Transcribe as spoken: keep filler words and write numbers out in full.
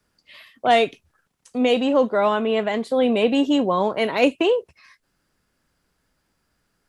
Like, maybe he'll grow on me eventually. Maybe he won't. And I think